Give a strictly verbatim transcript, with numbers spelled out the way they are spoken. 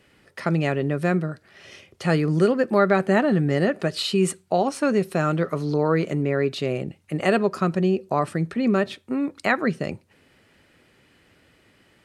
coming out in November. I'll tell you a little bit more about that in a minute, but she's also the founder of Lori and Mary Jane, an edible company offering pretty much mm, everything.